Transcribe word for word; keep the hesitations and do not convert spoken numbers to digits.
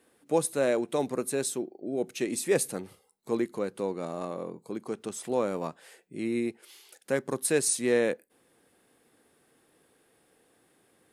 postaje u tom procesu uopće i svjestan koliko je toga, koliko je to slojeva. I taj proces je